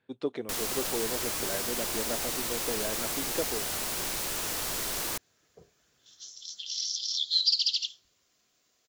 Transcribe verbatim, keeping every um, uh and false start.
producto que nosotros podemos extraer de la tierra fácilmente allá en la finca, pues